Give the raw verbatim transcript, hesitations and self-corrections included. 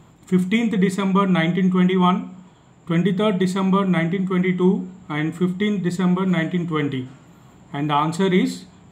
fifteenth December nineteen twenty-one, twenty-third December nineteen twenty-two and fifteenth December nineteen twenty, and the answer is